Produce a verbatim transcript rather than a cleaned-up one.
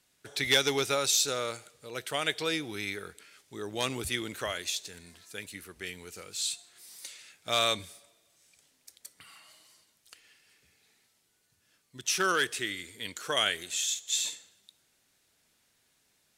together with us uh, electronically. We are we are one with you in Christ, and thank you for being with us. Um, maturity in Christ